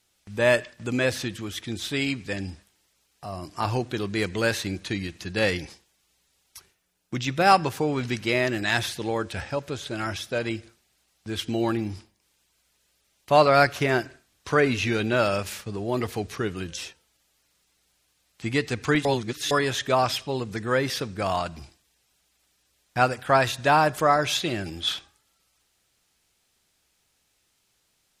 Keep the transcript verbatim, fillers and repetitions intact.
that the message was conceived, and uh, I hope it'll be a blessing to you today. Would you bow before we begin and ask the Lord to help us in our study this morning? Father, I can't praise you enough for the wonderful privilege to get to preach the glorious gospel of the grace of God, how that Christ died for our sins,